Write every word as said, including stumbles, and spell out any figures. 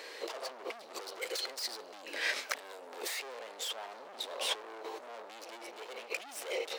it helps them repeat because the expenses of the uh, fare and so on is also, you know, these days they have increased that.